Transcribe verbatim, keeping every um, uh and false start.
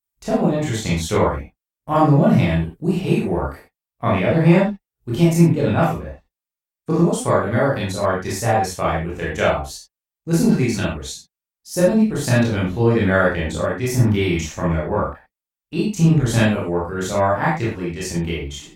Tell an interesting story. On the one hand, we hate work. On the other hand, we can't seem to get enough of it. For the most part, Americans are dissatisfied with their jobs. Listen to these numbers. seventy percent of employed Americans are disengaged from their work. eighteen percent of workers are actively disengaged,